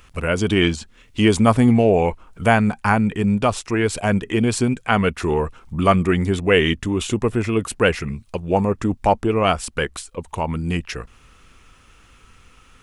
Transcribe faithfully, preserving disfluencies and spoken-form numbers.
But as it is, he is nothing more than an industrious and innocent amateur blundering his way to a superficial expression of one or two popular aspects of common nature.